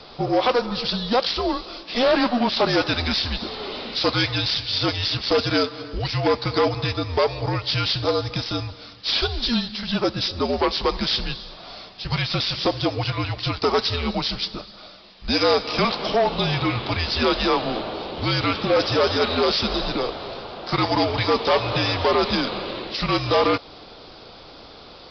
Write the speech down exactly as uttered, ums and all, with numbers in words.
하나님이 주신 약속을 헤아려보고 살아야 되는 것입니다. 사도행전 십칠 장 이십사 절에 우주와 그 가운데 있는 만물을 지으신 하나님께서는 천지의 주제가 되신다고 말씀한 것입니다. 히브리서 십삼 장 오 절로 육 절 다같이 읽어보십시다. 내가 결코 너희를 버리지 아니하고 너희를 떠나지 아니하리라 하셨느니라. 그러므로 우리가 담대히 말하되 주는 나를